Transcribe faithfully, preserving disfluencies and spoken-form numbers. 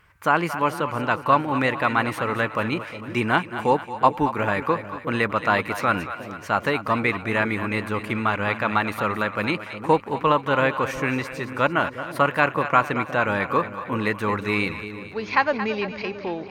चालीस वर्षभन्दा कम उमेरका मानिसहरूलाई पनि दिन खोप अपुग रहेको उनले बताएकी छन्। साथै गम्भीर बिरामी हुने जोखिममा रहेका मानिसहरूलाई पनि खोप उपलब्ध रहेको सुनिश्चित गर्न सरकारको प्राथमिकता रहेको उनले जोड दिइन्। We have a million people